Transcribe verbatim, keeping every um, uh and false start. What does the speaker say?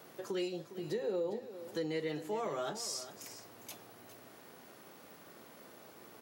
do the knitting for us.